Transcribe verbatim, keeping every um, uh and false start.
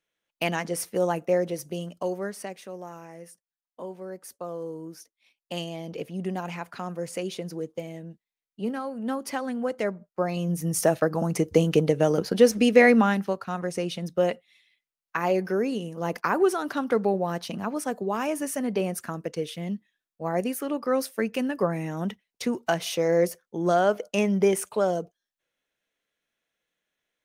And I just feel like they're just being over-sexualized, overexposed, and if you do not have conversations with them, you know, no telling what their brains and stuff are going to think and develop. So just be very mindful of conversations. But I agree. Like, I was uncomfortable watching. I was like, why is this in a dance competition? Why are these little girls freaking the ground to Usher's Love in This Club?